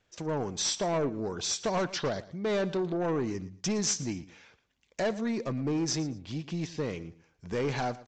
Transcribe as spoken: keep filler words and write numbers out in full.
Thrones, Star Wars, Star Trek, Mandalorian, Disney, every amazing geeky thing, they have